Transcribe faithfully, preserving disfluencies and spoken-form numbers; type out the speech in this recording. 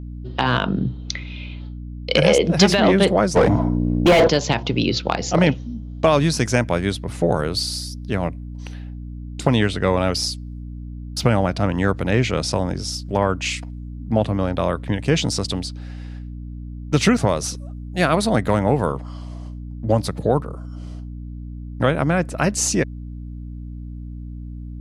um, it has, it has develop to be used it. wisely. Yeah, it does have to be used wisely. I mean, but I'll use the example I've used before is, you know, twenty years ago when I was spending all my time in Europe and Asia selling these large multi-million dollar communication systems, the truth was, yeah, I was only going over once a quarter, right? I mean, I'd, I'd see a